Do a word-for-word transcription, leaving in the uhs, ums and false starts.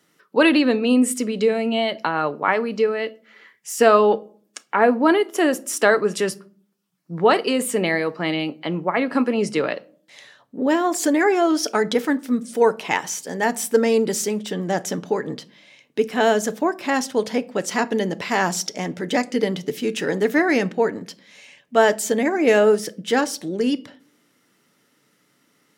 what it even means to be doing it, uh, why we do it. So I wanted to start with just what is scenario planning and why do companies do it? Well, scenarios are different from forecasts, and that's the main distinction that's important, because a forecast will take what's happened in the past and project it into the future, and they're very important. But scenarios just leap